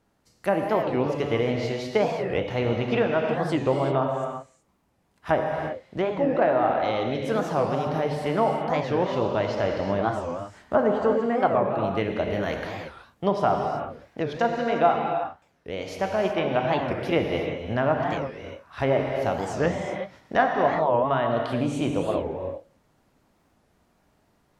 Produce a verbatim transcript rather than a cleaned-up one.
しっかりと気をつけて練習して対応できるようになってほしいと思います。はい、で今回は、えー、みっつのサーブに対しての対処を紹介したいと思います。まずひとつめがバックに出るか出ないかのサーブで、ふたつめが、えー、下回転が入って切れて長くて速いサーブですね。であとはフォア前の厳しいところ